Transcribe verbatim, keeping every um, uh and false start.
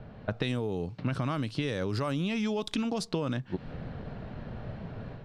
Tem o... Como é que é o nome aqui? É o joinha e o outro que não gostou, né?